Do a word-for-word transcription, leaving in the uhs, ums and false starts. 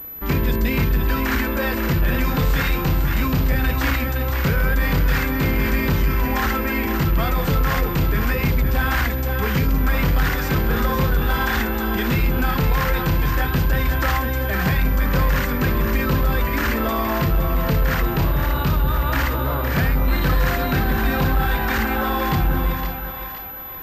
You just need to do your best, and you will see you can achieve anything it is you wanna be. But also know there may be times where you may find yourself below the line. You need not worry, just have to stay strong and hang with those who make you feel like you belong. Hang with those who make you feel like you belong.